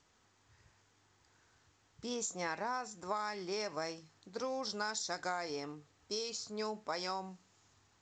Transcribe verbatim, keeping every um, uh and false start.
песня раз два левой дружно шагаем песню поем